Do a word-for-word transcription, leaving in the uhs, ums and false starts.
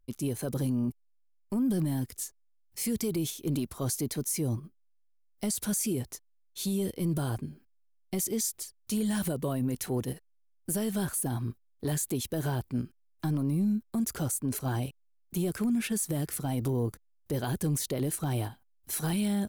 mit dir verbringen. Unbemerkt führt er dich in die Prostitution. Es passiert, hier in Baden. Es ist die Loverboy-Methode. Sei wachsam, lass dich beraten. Anonym und kostenfrei. Diakonisches Werk Freiburg. Beratungsstelle Freier. Freier